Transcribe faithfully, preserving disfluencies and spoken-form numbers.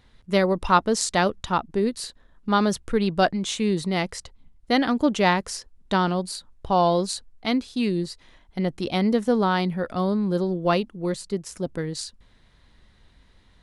There were Papa's stout top boots, Mama's pretty buttoned shoes next, then Uncle Jack's, Donald's, Paul's, and Hugh's, and at the end of the line her own little white worsted slippers.